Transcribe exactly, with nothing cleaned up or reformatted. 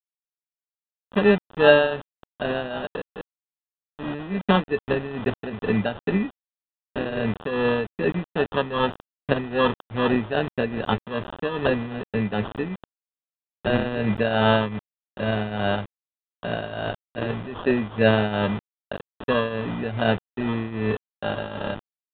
create uh, uh, you have different industries and uh, you can, can work horizontally across so many industries and um, uh, uh, and this is um, so you have to uh,